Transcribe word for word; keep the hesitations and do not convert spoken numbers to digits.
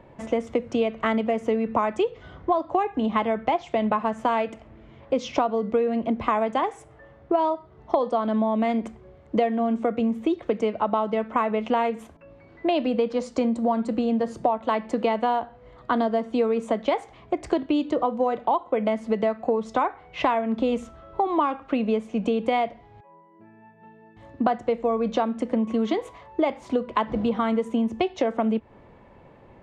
fiftieth anniversary party while Courtney had her best friend by her side. Is trouble brewing in paradise? Well, hold on a moment. They're known for being secretive about their private lives. Maybe they just didn't want to be in the spotlight together. Another theory suggests it could be to avoid awkwardness with their co-star Sharon Case, whom Mark previously dated. But before we jump to conclusions, let's look at the behind-the-scenes picture from the